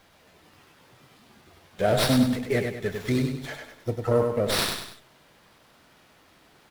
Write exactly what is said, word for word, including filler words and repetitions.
Doesn't it defeat the purpose